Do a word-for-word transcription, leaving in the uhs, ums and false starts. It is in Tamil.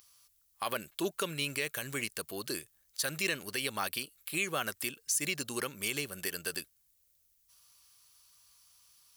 அவன் தூக்கம் நீங்க கண்விழித்த போது சந்திரன் உதயமாகி கீழ்வானத்தில் சிறிது தூரம் மேலே வந்திருந்தது.